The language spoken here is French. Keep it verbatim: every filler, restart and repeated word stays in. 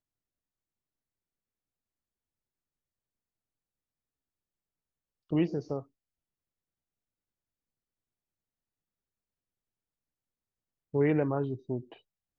Oui, c'est ça. Oui, les matchs de foot.